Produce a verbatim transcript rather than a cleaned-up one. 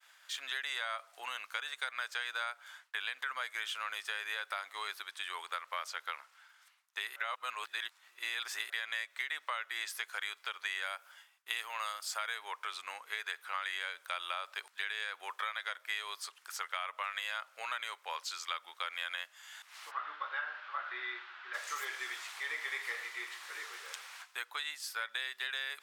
ਜਿਹੜੀ ਆ ਉਹਨੂੰ ਇਨਕਰੇਜ ਕਰਨਾ ਚਾਹੀਦਾ, ਟੈਲੈਂਟਡ ਮਾਈਗ੍ਰੇਸ਼ਨ ਹੋਣੀ ਚਾਹੀਦੀ ਹੈ ਤਾਂ ਕਿ ਉਹ ਇਸ ਵਿੱਚ ਯੋਗਦਾਨ ਪਾ ਸਕਣ। ਅਤੇ ਏਰੀਆ ਨੇ ਕਿਹੜੀ ਪਾਰਟੀ ਇਸ 'ਤੇ ਖਰੀ ਉਤਰਦੀ ਆ, ਇਹ ਹੁਣ ਸਾਰੇ ਵੋਟਰਸ ਨੂੰ ਇਹ ਦੇਖਣ ਵਾਲੀ ਆ ਗੱਲ ਆ। ਅਤੇ ਜਿਹੜੇ ਵੋਟਰਾਂ ਨੇ ਕਰਕੇ ਉਹ ਸਰਕਾਰ ਬਣਨੀ ਆ, ਉਹਨਾਂ ਨੇ ਉਹ ਪਾਲਿਸੀਜ਼ ਲਾਗੂ ਕਰਨੀਆਂ ਨੇ। ਤੁਹਾਨੂੰ ਪਤਾ ਹੈ ਤੁਹਾਡੇ ਇਲੈਕਟੋਰੇਟ ਦੇ ਵਿੱਚ ਕਿਹੜੇ ਕਿਹੜੇ ਕੈਂਡੀਡੇਟ ਖੜੇ ਹੋਏ ਆ? ਦੇਖੋ ਜੀ, ਸਾਡੇ ਜਿਹੜੇ